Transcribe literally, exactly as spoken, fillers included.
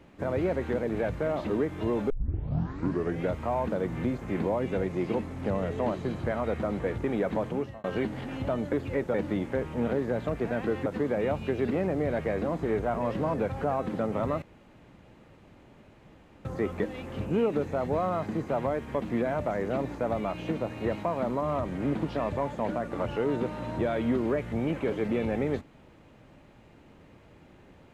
Travailler avec le réalisateur Rick Rubin, avec The Cult, avec Beastie Boys, avec des groupes qui ont un son assez différent de Tom Petty, mais il n'a pas trop changé. Tom Petty est Petty. Il fait une réalisation qui est un peu coiffée d'ailleurs. Ce que j'ai bien aimé à l'occasion, c'est les arrangements de cordes qui donnent vraiment... C'est dur de savoir si ça va être populaire, par exemple, si ça va marcher, parce qu'il n'y a pas vraiment beaucoup de chansons qui sont accrocheuses. Il y a You Wreck Me que j'ai bien aimé, mais